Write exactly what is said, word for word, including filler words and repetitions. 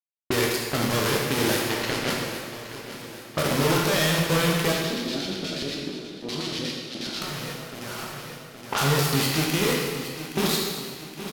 हमें सृष्टि के उस